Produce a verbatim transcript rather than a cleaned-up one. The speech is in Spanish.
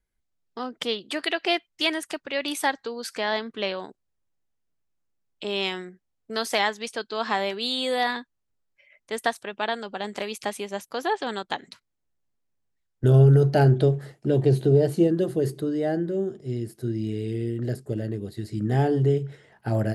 Ok, yo creo que tienes que priorizar tu búsqueda de empleo. Em, no sé, ¿has visto tu hoja de vida? ¿Te estás preparando para entrevistas y esas cosas o no tanto? No, no tanto. Lo que estuve haciendo fue estudiando, eh, estudié en la Escuela de Negocios INALDE, ahora